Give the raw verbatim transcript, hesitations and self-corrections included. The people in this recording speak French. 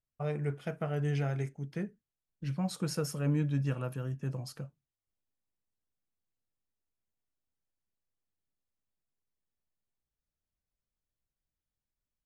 Ouais, le préparer déjà à l'écouter, je pense que ça serait mieux de dire la vérité dans ce cas.